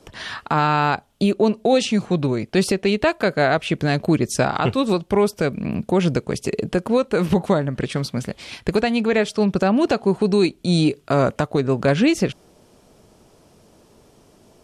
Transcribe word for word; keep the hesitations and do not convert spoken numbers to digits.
А, и он очень худой. То есть это не так, как общипанная курица, а тут вот просто кожа до кости. Так вот, в буквальном причем смысле. Так вот, они говорят, что он потому такой худой и э, такой долгожитель,